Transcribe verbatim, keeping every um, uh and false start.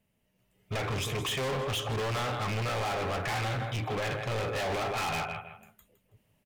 La construcció es corona amb una barbacana i coberta de teula àrab.